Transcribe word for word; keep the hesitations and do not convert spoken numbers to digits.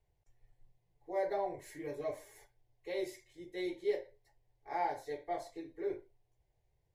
Quoi donc, philosophe? Qu'est-ce qui t'inquiète? Ah! c'est parce qu'il pleut.